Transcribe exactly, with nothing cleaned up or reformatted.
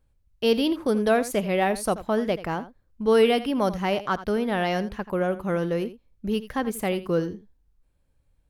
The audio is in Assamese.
এদিন সুন্দৰ চেহেৰাৰ চফল ডেকা বৈৰাগী মধাই আতৈ নাৰায়ণ ঠাকুৰৰ ঘৰলৈ ভিক্ষা বিচাৰি গল